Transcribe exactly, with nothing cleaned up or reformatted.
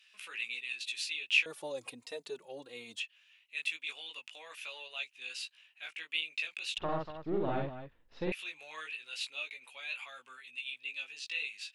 comforting it is to see a cheerful and contented old age, and to behold a poor fellow like this, after being tempest-tossed through life, safely moored in a snug and quiet harbor in the evening of his days.